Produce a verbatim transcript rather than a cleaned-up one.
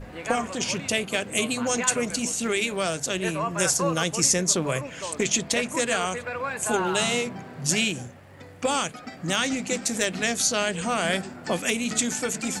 Qantas should take out eighty-one twenty-three. Well, it's only less than ninety cents away. They should take that out for leg D. But now you get to that left side high of eighty-two fifty-five.